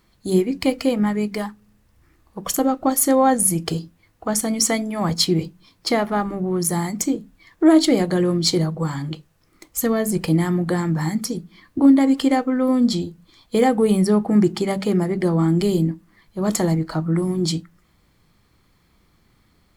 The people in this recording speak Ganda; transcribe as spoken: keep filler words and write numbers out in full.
yebikkeko emabega. Okusaba kwa Ssewazzike kwasanyusa nnyo Wakibe kyava amubuuza nti lwaki oyagala omukira gwange? Ssewazzike n'amugamba nti gundabikira bulungi era guyinza okumbikirako emabega wange eno ewatalabika bulungi.